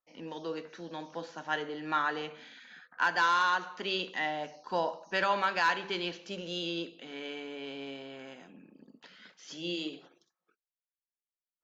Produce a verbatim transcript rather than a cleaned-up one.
in modo che tu non possa fare del male ad altri, ecco, però magari tenerti lì, eh, sì,